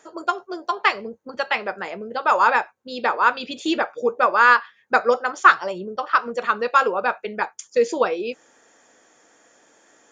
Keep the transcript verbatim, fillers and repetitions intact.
มึงต้องมึงต้องแต่งมึงมึงจะแต่งแบบไหนมึงต้องแบบว่าแบบมีแบบว่ามีพิธีแบบพุทธแบบว่าแบบรดน้ำสังอะไรอย่างงี้มึงต้องทำมึงจะทำได้ป่ะหรือว่าแบบเป็นแบบสวยๆ